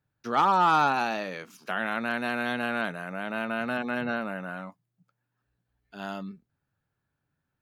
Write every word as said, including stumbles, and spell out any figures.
Drive. Um,